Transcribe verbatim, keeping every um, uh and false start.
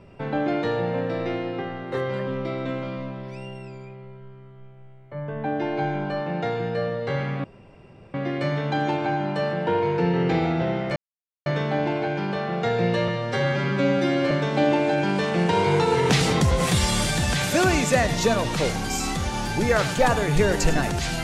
Phillies and General Colts, we are gathered here tonight